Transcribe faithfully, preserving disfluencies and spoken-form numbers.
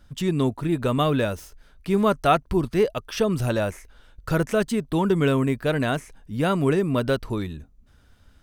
ची नोकरी गमावल्यास किंवा तात्पुरते अक्षम झाल्यास खर्चाची तोंडमिळवणी करण्यास यामुळे मदत होईल.